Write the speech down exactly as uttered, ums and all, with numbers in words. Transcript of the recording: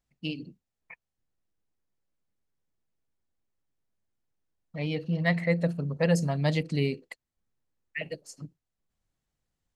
اكيد. هي في هناك حته في البحيره اسمها الماجيك ليك. حاجه